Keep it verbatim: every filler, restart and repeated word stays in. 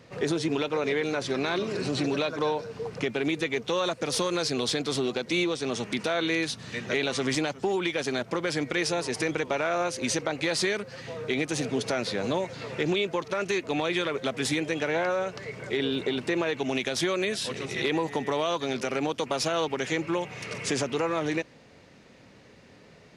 Es un simulacro a nivel nacional, es un simulacro que permite que todas las personas en los centros educativos, en los hospitales, en las oficinas públicas, en las propias empresas estén preparadas y sepan qué hacer en estas circunstancias, ¿no? Es muy importante, como ha dicho la, la presidenta encargada, el, el tema de comunicaciones. Hemos comprobado que en el terremoto pasado, por ejemplo, se saturaron las líneas.